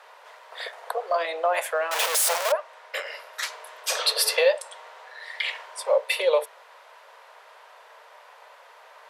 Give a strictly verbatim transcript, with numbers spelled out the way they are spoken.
Got my knife around here somewhere, just here, so I'll peel off.